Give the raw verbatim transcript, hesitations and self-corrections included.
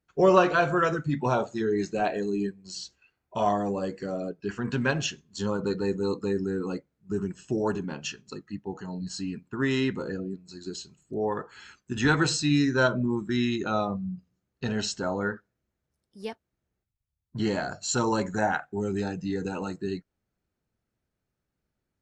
Or like I've heard other people have theories that aliens are like uh, different dimensions. You know, like they they they, they live like live in four dimensions. Like people can only see in three, but aliens exist in four. Did you ever see that movie um, Interstellar? Yep. Yeah, so like that, where the idea that like they